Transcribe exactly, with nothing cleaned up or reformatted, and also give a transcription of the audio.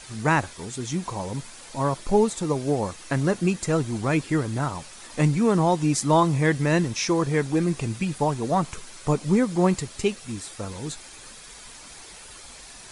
Radicals, as you call them, are opposed to the war, and let me tell you right here and now, and you and all these long-haired men and short-haired women can beef all you want to, but we're going to take these fellows